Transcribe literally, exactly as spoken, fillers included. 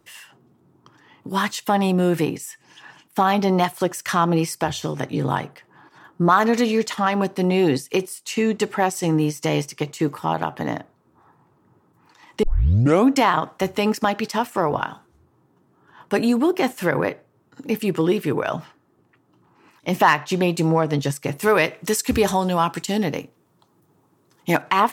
Watch funny movies. Find a Netflix comedy special that you like. Monitor your time with the news. It's too depressing these days to get too caught up in it. There's no doubt that things might be tough for a while, but you will get through it if you believe you will. In fact, you may do more than just get through it. This could be a whole new opportunity. You know, after